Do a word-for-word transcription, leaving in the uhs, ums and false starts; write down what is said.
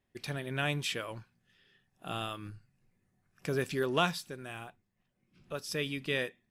your ten ninety-nine show. Um, because if you're less than that, let's say you get